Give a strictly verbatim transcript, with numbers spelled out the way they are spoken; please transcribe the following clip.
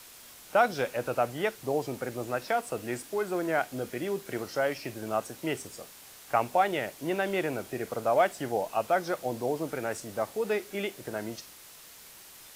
Также этот объект должен предназначаться для использования на период, превышающий двенадцать месяцев. Компания не намерена перепродавать его, а также он должен приносить доходы или экономические